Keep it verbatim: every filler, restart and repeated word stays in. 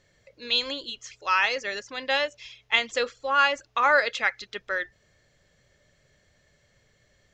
mainly eats flies, or this one does, and so flies are attracted to bird